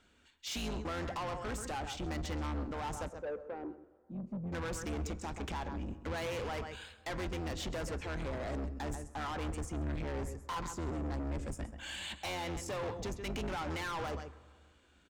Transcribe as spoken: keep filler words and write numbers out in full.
She learned all of her stuff, she mentioned on the last episode, from YouTube University and TikTok Academy, right? Like, everything that she does with her hair, and as our audience has seen, her hair is absolutely magnificent. And so just thinking about now, like,